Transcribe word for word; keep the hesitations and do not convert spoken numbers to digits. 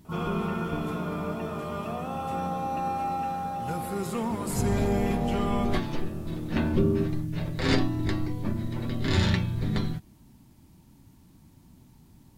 लफ्ज़ों से जो